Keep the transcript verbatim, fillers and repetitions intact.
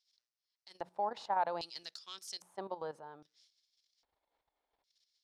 and the foreshadowing and the constant symbolism